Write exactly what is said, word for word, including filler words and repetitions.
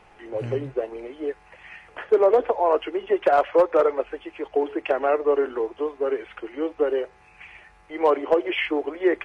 بیماری‌های زمینه‌ای اختلالات آناتومیکه که افراد دارن، مثلا که قوس کمر داره، لوردوز داره، اسکولیوز داره، بیماری‌های شغلی